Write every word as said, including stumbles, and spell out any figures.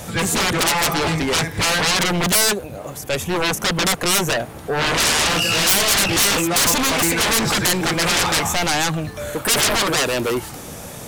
और मुझे specially horse का बड़ा क्रेज है और स्पेशली किसी इवेंट को अटेंड करने का आया हूँ। तो कैसे कह रहे हैं भाई?